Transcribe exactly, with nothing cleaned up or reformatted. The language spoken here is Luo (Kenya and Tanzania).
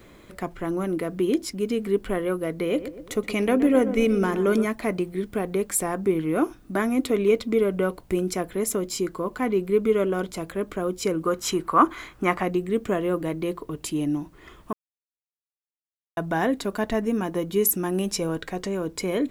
ka prang'wen gabich gi digri prariyo gadek to kendo biro dhi malo nyaka digri pradek saa abiriyo, bang'e to liet biro dok piny chakre saa ochiko ka digri biro lor chakre prauchiel gochiko nyaka digri prariyo gadek otieno. Abal to kata dhi madho juis mang'ich e ot kata e otel